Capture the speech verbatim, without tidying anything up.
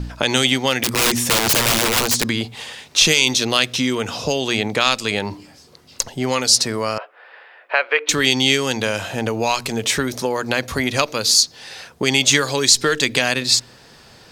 I know you wanted great things. I know you want us to be changed and like you and holy and godly, and you want us to uh, have victory in you and to, and to walk in the truth, Lord. And I pray you'd help us. We need your Holy Spirit to guide us.